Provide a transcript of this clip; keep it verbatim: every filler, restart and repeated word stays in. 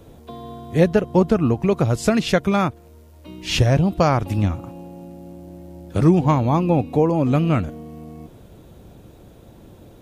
इधर उधर look look Hasan शक्लां शहरों पार दियां, रूहां वांगों कोलों लंघण।